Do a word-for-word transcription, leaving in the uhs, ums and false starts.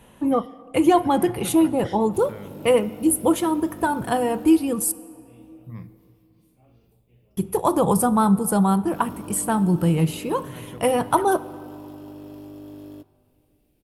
Yok, e, yapmadık. Şöyle oldu. Evet. E, biz boşandıktan e, bir yıl Hı. gitti. O da o zaman bu zamandır artık İstanbul'da yaşıyor. Ha, çok E, güzel. ama